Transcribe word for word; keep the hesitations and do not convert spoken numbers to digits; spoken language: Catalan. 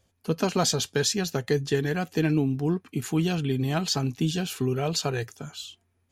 Totes les espècies d'aquest gènere tenen un bulb i fulles lineals amb tiges florals erectes.